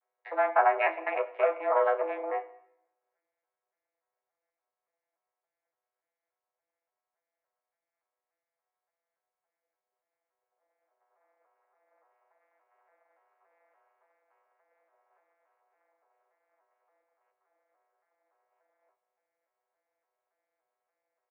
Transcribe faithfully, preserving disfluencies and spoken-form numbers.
Şunlar falan gerçekten etki ediyor olabilir mi?